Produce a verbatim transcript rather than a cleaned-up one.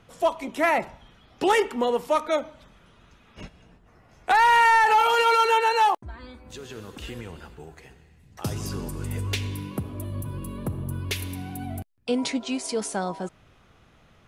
Fucking cat. Blink, motherfucker. Hey, no, no, no, no, no, no. JoJo no Kimyō na Bouken. Ice over him. Introduce yourself as